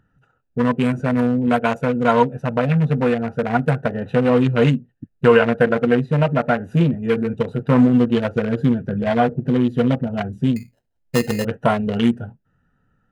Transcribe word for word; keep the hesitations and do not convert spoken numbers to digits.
Uno piensa en un La Casa del Dragón, esas vainas no se podían hacer antes hasta que H B O dijo ahí, yo voy a meter la televisión, la plata del cine, y desde entonces todo el mundo quiere hacer eso y meter ya la televisión, la plata del cine, porque es lo que está dando ahorita.